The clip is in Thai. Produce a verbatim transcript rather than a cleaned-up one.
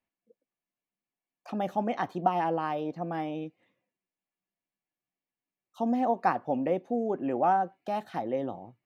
ทำไมเขาไม่อธิบายอะไรทำไมเขาไม่ให้โอกาสผมได้พูดหรือว่าแก้ไขเลยเหรอ